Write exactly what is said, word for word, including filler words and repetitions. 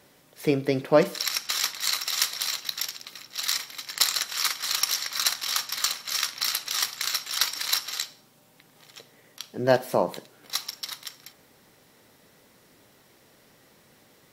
Same thing twice. And that solves it.